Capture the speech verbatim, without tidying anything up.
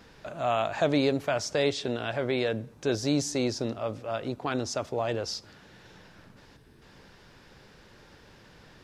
uh, heavy infestation, a heavy uh, disease season of uh, equine encephalitis.